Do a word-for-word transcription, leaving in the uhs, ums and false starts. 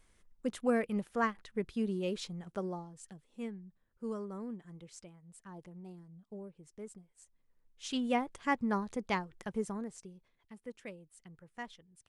which were in flat repudiation of the laws of him who alone understands either man or his business, she yet had not a doubt of his honesty, as the trades and professions